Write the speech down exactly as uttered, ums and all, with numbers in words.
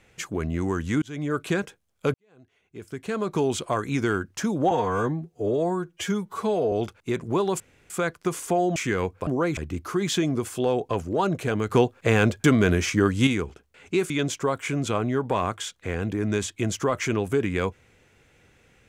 when you are using your kit. Again, if the chemicals are either too warm or too cold, it will affect the foam ratio by decreasing the flow of one chemical and diminish your yield. If the instructions on your box and in this instructional video